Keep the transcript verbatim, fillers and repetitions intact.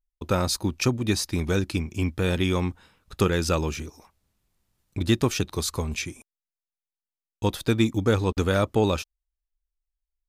otázku, čo bude s tým veľkým impériom, ktoré založil. Kde to všetko skončí? Odvtedy ubehlo dve a pol až